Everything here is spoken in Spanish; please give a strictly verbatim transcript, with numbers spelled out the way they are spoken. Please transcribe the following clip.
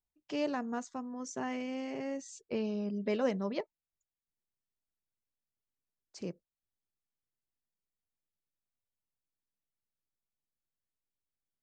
Que la más famosa es el velo de novia. Sí.